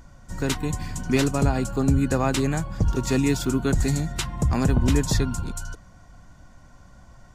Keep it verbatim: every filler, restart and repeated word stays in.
करके बेल वाला आइकॉन भी दबा देना। तो चलिए शुरू करते हैं हमारे बुलेट से